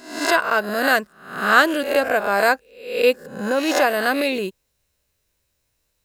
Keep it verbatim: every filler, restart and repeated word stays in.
च्या आगमनान ह्या नृत्य प्रकाराक एक नवी चालना मेळ्ळी.